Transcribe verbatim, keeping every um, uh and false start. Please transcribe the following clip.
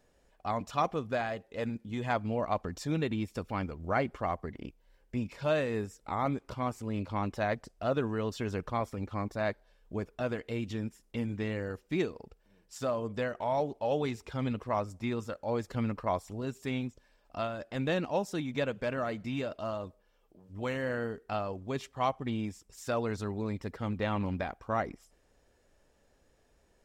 On top of that, and you have more opportunities to find the right property because I'm constantly in contact. Other realtors are constantly in contact with other agents in their field. So they're all always coming across deals. They're always coming across listings. Uh, and then also you get a better idea of where, uh, which properties sellers are willing to come down on that price.